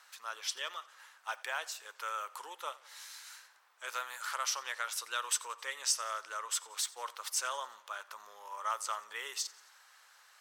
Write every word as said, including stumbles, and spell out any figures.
в финале шлема. Опять, это круто. Это хорошо, мне кажется, для русского тенниса, для русского спорта в целом. Поэтому рад за Андрея.